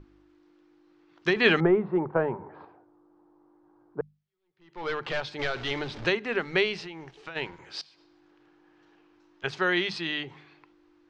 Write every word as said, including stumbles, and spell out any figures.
They did amazing things. They were people, they were casting out demons. They did amazing things. It's very easy